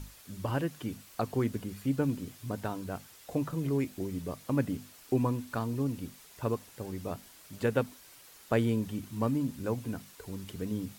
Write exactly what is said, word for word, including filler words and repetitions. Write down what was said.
ꯚꯥꯔꯠꯀꯤ ꯑꯀꯣꯏꯕꯒꯤ ꯐꯤꯕꯝꯒꯤ ꯃꯇꯥꯡꯗ ꯈꯣꯡꯈꯪꯂꯣꯏ ꯑꯣꯏꯔꯤꯕ ꯑꯃꯗꯤ ꯎꯃꯪ ꯀꯥꯡꯂꯣꯟꯒꯤ ꯊꯕꯛ ꯇꯧꯔꯤꯕ ꯖꯥꯗꯕ ꯄꯥꯌꯦꯡꯒꯤ ꯃꯃꯤꯡ ꯂꯧꯗꯨꯅ ꯊꯣꯟꯈꯤꯕꯅꯤ꯫